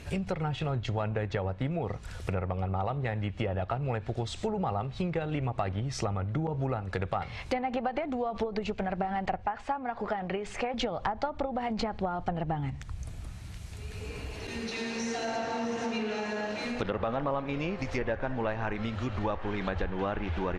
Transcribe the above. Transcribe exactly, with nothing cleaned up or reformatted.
Internasional Juanda Jawa Timur. Penerbangan malam yang ditiadakan mulai pukul sepuluh malam hingga lima pagi selama dua bulan ke depan. Dan akibatnya dua puluh tujuh penerbangan terpaksa melakukan reschedule atau perubahan jadwal penerbangan. Penerbangan malam ini ditiadakan mulai hari Minggu dua puluh lima Januari dua ribu dua puluh